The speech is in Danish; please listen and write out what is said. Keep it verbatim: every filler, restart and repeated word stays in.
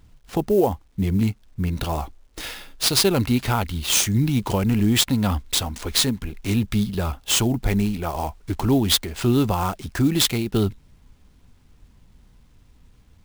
forbruger nemlig mindre. Så selvom de ikke har de synlige grønne løsninger, som for eksempel elbiler, solpaneler og økologiske fødevarer i køleskabet,